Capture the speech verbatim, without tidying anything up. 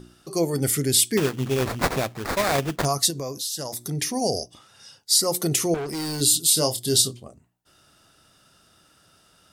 Look over in the fruit of the Spirit in Galatians chapter five, it talks about self-control. Self-control is self-discipline.